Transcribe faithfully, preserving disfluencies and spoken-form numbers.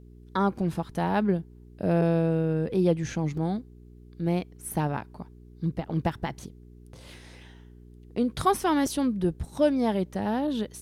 inconfortable euh, et il y a du changement, mais ça va, quoi. On perd, on perd pas pied. Une transformation de premier étage,